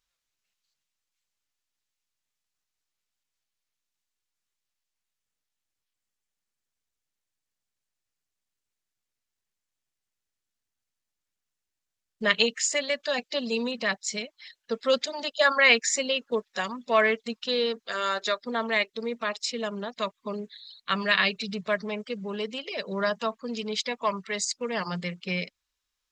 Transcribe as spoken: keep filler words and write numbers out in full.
না, এক্সেলে তো একটা লিমিট আছে। তো প্রথম দিকে আমরা এক্সেলেই করতাম, পরের দিকে আহ, যখন আমরা একদমই পারছিলাম না তখন আমরা আইটি ডিপার্টমেন্টকে বলে দিলে ওরা তখন জিনিসটা কম্প্রেস করে আমাদেরকে